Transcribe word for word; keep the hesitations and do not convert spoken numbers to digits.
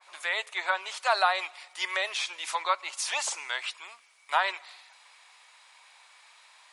Welt gehören nicht allein die Menschen, die von Gott nichts wissen möchten. Nein,